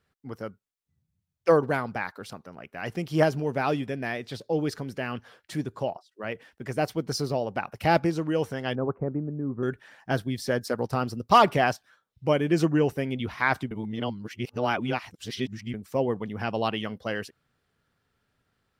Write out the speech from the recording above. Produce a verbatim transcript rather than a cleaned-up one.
with a third round back or something like that. I think he has more value than that. It just always comes down to the cost, right? Because that's what this is all about. The cap is a real thing. I know it can be maneuvered, as we've said several times on the podcast, but it is a real thing, and you have to, you know, moving forward when you have a lot of young players.